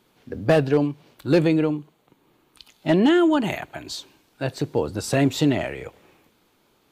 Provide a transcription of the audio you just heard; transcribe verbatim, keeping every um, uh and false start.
the bedroom, living room. And now what happens? Let's suppose the same scenario.